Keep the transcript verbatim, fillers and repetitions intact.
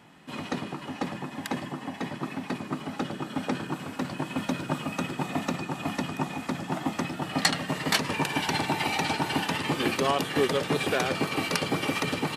The exhaust goes up the stack.